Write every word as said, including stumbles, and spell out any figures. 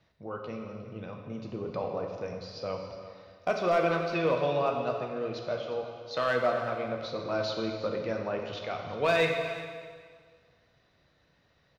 working and, you know, need to do adult life things. So that's what I've been up to. A whole lot of nothing really special. Sorry about not having an episode last week, but again, life just got in the way.